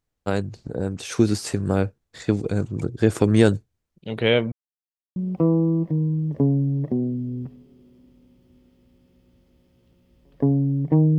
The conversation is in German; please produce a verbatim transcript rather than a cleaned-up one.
ein ähm, das Schulsystem mal re ähm, reformieren. Okay.